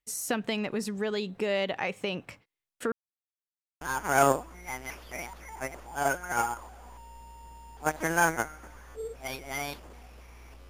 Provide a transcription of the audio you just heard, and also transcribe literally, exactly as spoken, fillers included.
something that was really good, I think, for What's your number?